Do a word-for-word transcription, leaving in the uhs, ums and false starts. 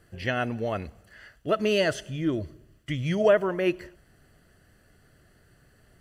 John one. Let me ask you, do you ever make